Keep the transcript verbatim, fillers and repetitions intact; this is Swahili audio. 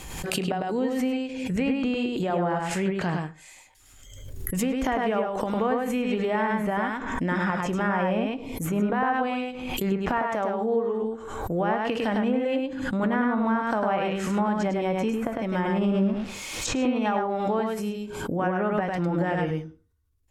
kibaguzi dhidi ya Waafrika. Vita vya ukombozi vilianza na hatimaye Zimbabwe ilipata uhuru wake kamili mnamo mwaka wa elfu moja mia tisa themanini chini ya uongozi wa Robert Mugabe.